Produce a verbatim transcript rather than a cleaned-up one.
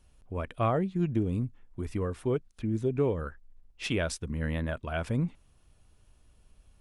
"What are you doing with your foot through the door?" she asked the marionette, laughing.